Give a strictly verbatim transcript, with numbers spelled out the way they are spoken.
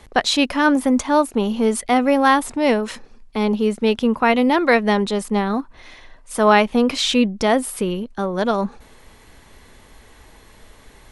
But she comes and tells me his every last move, and he's making quite a number of them just now, so I think she does see a little.